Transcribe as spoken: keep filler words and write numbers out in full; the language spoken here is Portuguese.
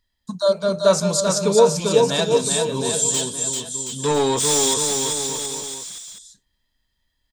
da, da, das músicas que eu ouvia, né? Dos, dos, dos,